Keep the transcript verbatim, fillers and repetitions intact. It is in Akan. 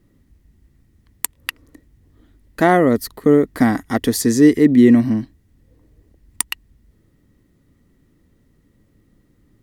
Carrot koro ka atosidze ebien ho.